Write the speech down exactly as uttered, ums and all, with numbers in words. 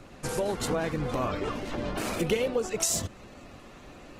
Volkswagen Bug. The game was ex-